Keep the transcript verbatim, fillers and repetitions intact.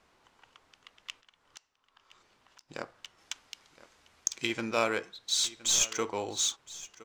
Yep. Yep. Even though it Even struggles. Though it